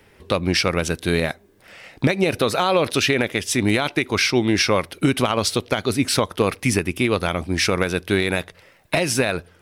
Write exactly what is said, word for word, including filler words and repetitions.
a műsorvezetője. Megnyerte az Állarcos Énekes című játékos show műsort, őt választották az X-Faktor tizedik évadának műsorvezetőjének. Ezzel